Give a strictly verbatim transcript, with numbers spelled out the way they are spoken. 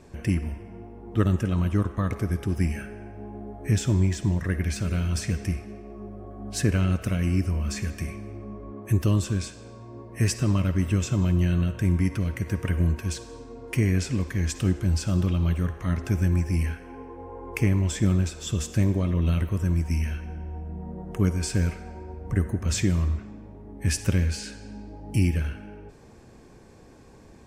activo durante la mayor parte de tu día, eso mismo regresará hacia ti, será atraído hacia ti. Entonces, esta maravillosa mañana te invito a que te preguntes, ¿qué es lo que estoy pensando la mayor parte de mi día? ¿Qué emociones sostengo a lo largo de mi día? Puede ser preocupación, estrés, ira.